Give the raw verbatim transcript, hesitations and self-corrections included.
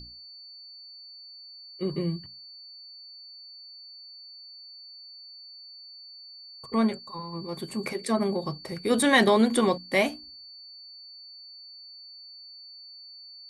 응, 응. 그러니까, 맞아. 좀 괜찮은 것 같아. 요즘에 너는 좀 어때?